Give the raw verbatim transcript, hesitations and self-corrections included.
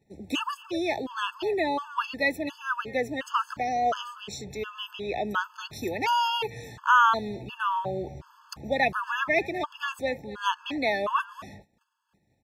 give me, let me know what you guys want to hear, what you guys want to talk about. We should do a monthly Q and A, um, you know, whatever, whatever I can help you guys with, let me know.